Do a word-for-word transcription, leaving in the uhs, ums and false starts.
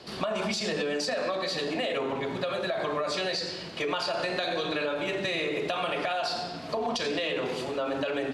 más difíciles de vencer, ¿no? Que es el dinero, porque justamente las corporaciones que más atentan contra el ambiente están manejadas con mucho dinero, fundamentalmente.